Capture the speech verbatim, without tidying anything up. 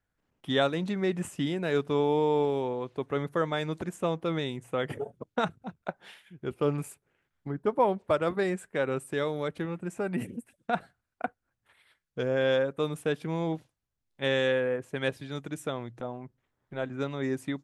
Que além de medicina, eu tô, tô para me formar em nutrição também, só que eu tô nos... Muito bom, parabéns, cara. Você é um ótimo nutricionista. É, tô no sétimo, é, semestre de nutrição, então, finalizando esse,